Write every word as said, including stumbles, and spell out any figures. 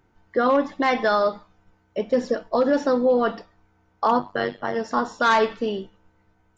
Gold Medal: It is the oldest award offered by the Society.